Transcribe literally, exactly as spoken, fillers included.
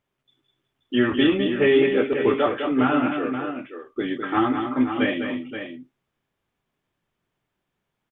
You're being paid as a production manager, so you can't complain.